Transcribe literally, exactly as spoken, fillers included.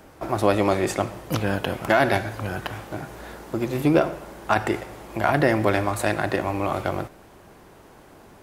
masuk wajib masuk Islam? Nggak ada. Nggak ada kan? Nggak ada. Nah, begitu juga adik, nggak ada yang boleh maksain adik memeluk agama.